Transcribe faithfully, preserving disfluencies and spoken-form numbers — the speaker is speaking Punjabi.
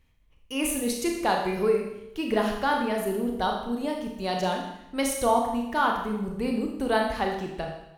ਇਹ ਸੁਨਿਸ਼ਚਿਤ ਕਰਦੇ ਹੋਏ ਕਿ ਗ੍ਰਾਹਕਾਂ ਦੀਆਂ ਜ਼ਰੂਰਤਾਂ ਪੂਰੀਆਂ ਕੀਤੀਆਂ ਜਾਣ, ਮੈਂ ਸਟਾਕ ਦੀ ਘਾਟ ਦੇ ਮੁੱਦੇ ਨੂੰ ਤੁਰੰਤ ਹੱਲ ਕੀਤਾ।